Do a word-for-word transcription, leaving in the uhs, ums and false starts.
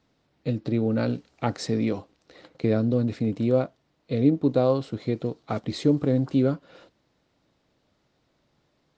El tribunal accedió, quedando en definitiva el imputado sujeto a prisión preventiva